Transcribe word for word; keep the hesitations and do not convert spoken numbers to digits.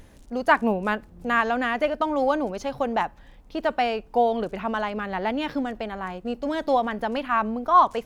รู้จักหนูมานานแล้วนะเจ๊ก็ต้องรู้ว่าหนูไม่ใช่คนแบบที่จะไปโกงหรือไปทำอะไรมันแล้วแล้วเนี่ยคือมันเป็นอะไรนี่ตัวเมื่อตัวมันจะไม่ทำมึงก็ออกไป